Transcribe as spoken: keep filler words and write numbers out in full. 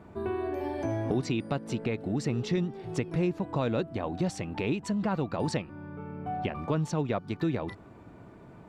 好似不折嘅古勝村，直披覆蓋率由一成幾增加到九成，人均收入亦都由